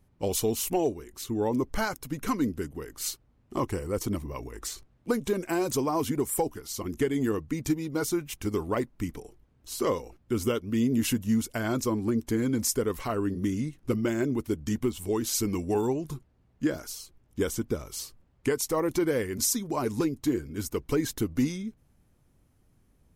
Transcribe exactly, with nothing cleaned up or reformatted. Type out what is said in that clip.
Also small wigs who are on the path to becoming bigwigs. Okay, that's enough about wigs. LinkedIn Ads allows you to focus on getting your B two B message to the right people. So, does that mean you should use ads on LinkedIn instead of hiring me, the man with the deepest voice in the world? Yes. Yes, it does. Get started today and see why LinkedIn is the place to be